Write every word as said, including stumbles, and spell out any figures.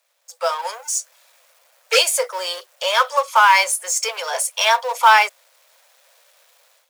bones, basically amplifies the stimulus, amplifies